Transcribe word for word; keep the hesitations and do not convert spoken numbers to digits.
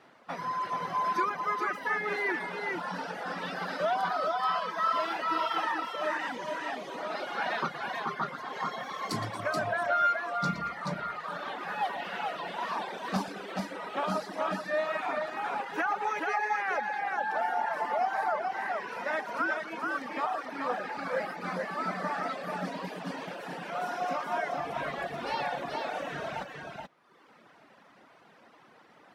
Do it for Mercedes!